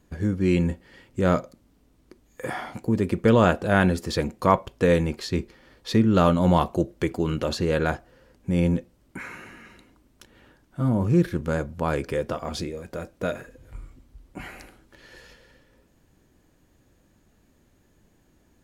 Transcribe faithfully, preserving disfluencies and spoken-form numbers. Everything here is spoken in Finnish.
hyvin ja kuitenkin pelaajat äänesti sen kapteeniksi, sillä on oma kuppikunta siellä, niin on hirveän vaikeita asioita, että